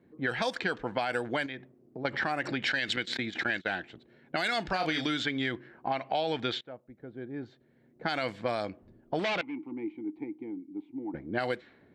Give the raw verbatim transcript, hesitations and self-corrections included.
your healthcare provider when it electronically transmits these transactions. Now, I know I'm probably losing you on all of this stuff because it is kind of uh, a lot of information to take in this morning. Now, it